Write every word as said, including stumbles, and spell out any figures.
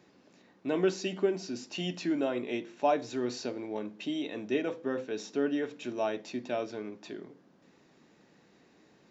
Number sequence is T two nine eight five zero seven one P and date of birth is thirtieth of July two thousand two.